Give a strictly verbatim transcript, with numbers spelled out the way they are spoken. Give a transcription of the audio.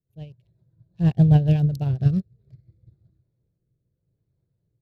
like patent leather on the bottom.